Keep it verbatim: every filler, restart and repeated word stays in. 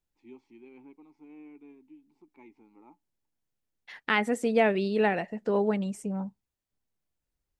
Sí o sí debes de conocer eh, Jujutsu Kaisen, ¿verdad? Ah, ese sí ya vi, la verdad, ese estuvo buenísimo.